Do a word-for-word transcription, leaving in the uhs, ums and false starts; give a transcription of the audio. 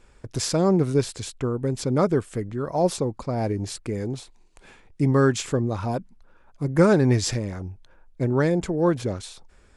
At the sound of this disturbance, another figure, also clad in skins, emerged from the hut, a gun in his hand, and ran towards us.